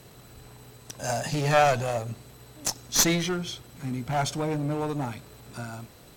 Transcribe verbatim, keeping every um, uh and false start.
Uh, he had um, seizures, and he passed away in the middle of the night. Uh,